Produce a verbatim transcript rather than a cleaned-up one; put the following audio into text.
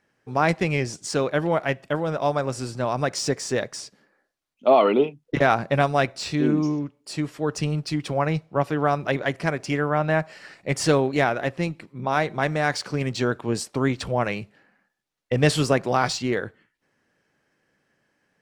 My thing is, so everyone, I, everyone, all my listeners know I'm like six six. Oh, really? Yeah. And I'm like two, two fourteen, two twenty, roughly around, I, I kind of teeter around that. And so, yeah, I think my, my max clean and jerk was three twenty. And this was like last year.